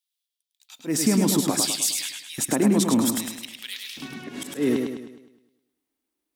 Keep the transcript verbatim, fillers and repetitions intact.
Apreciamos su paciencia y estaremos con usted.